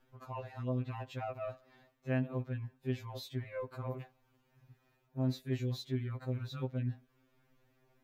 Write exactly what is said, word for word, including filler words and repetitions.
We'll call it hello dot java, then open Visual Studio Code. Once Visual Studio Code is open,